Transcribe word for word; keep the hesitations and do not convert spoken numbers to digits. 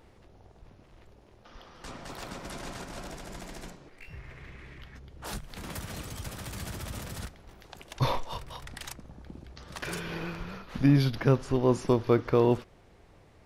Legion kann sowas von verkaufen.